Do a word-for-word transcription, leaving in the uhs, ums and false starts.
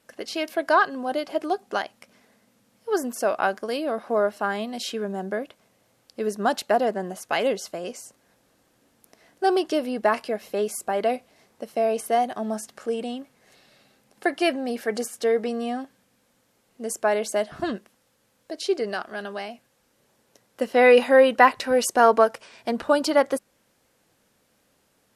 that she had forgotten what it had looked like. It wasn't so ugly or horrifying as she remembered. It was much better than the spider's face. "Let me give you back your face, Spider," the fairy said, almost pleading. "Forgive me for disturbing you." The spider said, "Humph," but she did not run away. The fairy hurried back to her spell book and pointed at the